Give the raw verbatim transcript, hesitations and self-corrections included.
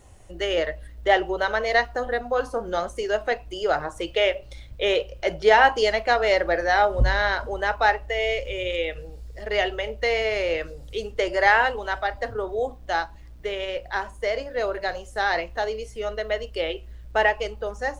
de alguna manera estos reembolsos no han sido efectivas, así que eh, ya tiene que haber, ¿verdad?, una, una parte eh, realmente integral, una parte robusta de hacer y reorganizar esta división de Medicaid para que entonces